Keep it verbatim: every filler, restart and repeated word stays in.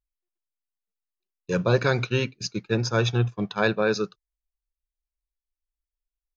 Der Balkankrieg ist gekennzeichnet von teilweise